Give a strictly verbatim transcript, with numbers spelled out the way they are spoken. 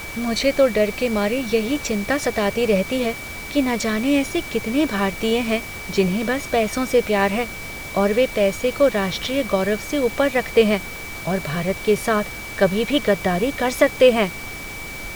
मुझे तो डर के मारे यही चिंता सताती रहती है कि न जाने ऐसे कितने भारतीय हैं जिन्हें बस पैसों से प्यार है और वे पैसे को राष्ट्रीय गौरव से ऊपर रखते हैं और भारत के साथ कभी भी गद्दारी कर सकते हैं।